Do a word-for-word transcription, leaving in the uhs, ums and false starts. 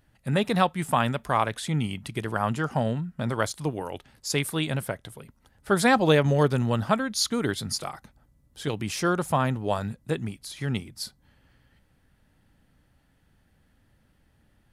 and they can help you find the products you need to get around your home and the rest of the world safely and effectively. For example, they have more than one hundred scooters in stock, so you'll be sure to find one that meets your needs.